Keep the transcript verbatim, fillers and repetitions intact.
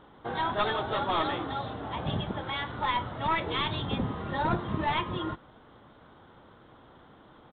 No, Tell no, me what's no, up, mommy. No, no, I think it's a math class. Snort adding and subtracting.